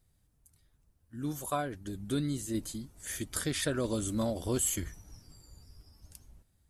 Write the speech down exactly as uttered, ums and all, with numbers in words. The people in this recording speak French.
L'ouvrage de Donizetti fut très chaleureusement reçu.